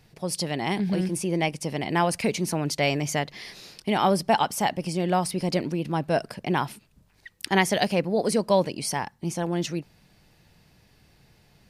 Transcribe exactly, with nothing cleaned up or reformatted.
positive in it, mm-hmm. or you can see the negative in it. And I was coaching someone today and they said, you know, I was a bit upset because, you know, last week I didn't read my book enough. And I said, okay, but what was your goal that you set? And he said, I wanted to read.